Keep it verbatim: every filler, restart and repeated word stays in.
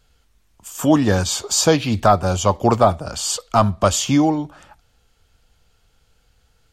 Fulles sagitades o cordades, amb pecíol